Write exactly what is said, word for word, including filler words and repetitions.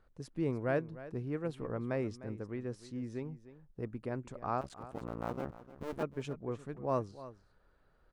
This being read, the hearers were amazed, and the readers ceasing, they began to ask of one another who that Bishop Wilfrid was.